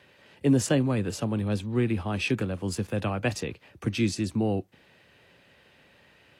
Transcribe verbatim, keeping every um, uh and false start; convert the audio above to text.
In the same way that someone who has really high sugar levels, if they're diabetic, produces more